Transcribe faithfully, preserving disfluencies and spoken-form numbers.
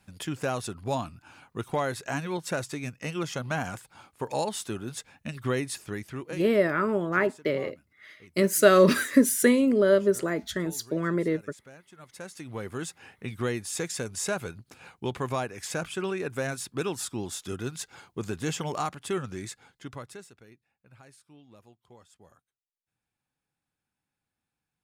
in two thousand one requires annual testing in English and math for all students in grades three through eight. Yeah, I don't like Jason that. Berman, And so seeing love is like transformative. Expansion of testing waivers in grades six and seven will provide exceptionally advanced middle school students with additional opportunities to participate in high school level coursework.